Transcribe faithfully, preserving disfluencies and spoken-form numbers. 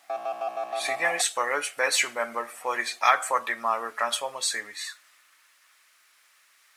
Senior is perhaps best remembered for his art for the Marvel Transformers series.